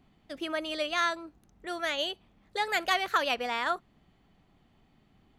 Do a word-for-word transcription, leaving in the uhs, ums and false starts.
ถึงพิมพ์วันนี้หรือยังรู้ไหมเรื่องนั้นกลายเป็นข่าวใหญ่ไปแล้ว